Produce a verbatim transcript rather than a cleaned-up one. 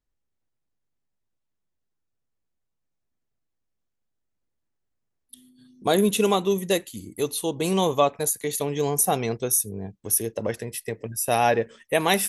Mas me tira uma dúvida aqui. Eu sou bem novato nessa questão de lançamento, assim, né? Você está bastante tempo nessa área. É mais